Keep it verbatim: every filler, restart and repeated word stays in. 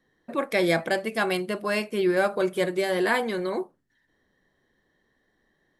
Porque allá prácticamente puede que llueva cualquier día del año, ¿no?